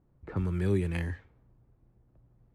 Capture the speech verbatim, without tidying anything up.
become a millionaire.